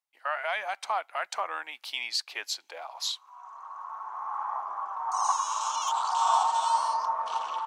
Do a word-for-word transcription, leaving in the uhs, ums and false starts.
I, I taught I taught Ernie Keeney's kids in Dallas.